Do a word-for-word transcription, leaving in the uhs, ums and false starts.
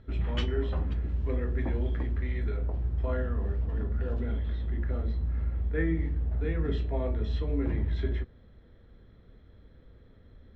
Responders, whether it be the O P P, the fire, or, or your paramedics, because they they respond to so many situations.